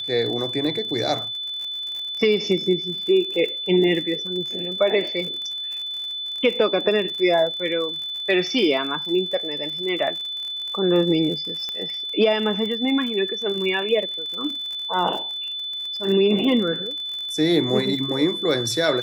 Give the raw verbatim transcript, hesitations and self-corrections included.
que uno tiene que cuidar. Sí, sí, sí, sí, sí, qué, qué nervios, a mí sí me parece que toca tener cuidado, pero, pero sí, además en internet en general, con los niños es, es... Y además ellos me imagino que son muy abiertos, ¿no? Ah, son muy ingenuos, ¿no? Sí, muy, muy influenciables.